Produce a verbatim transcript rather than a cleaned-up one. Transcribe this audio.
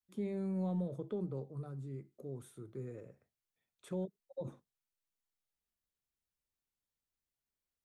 近はもうほとんど同じコースで、ちょうど